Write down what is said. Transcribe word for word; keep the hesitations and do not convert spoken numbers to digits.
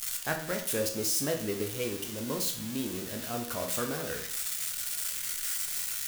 At breakfast, Miss Smedley behaved in a most mean and uncalled for manner.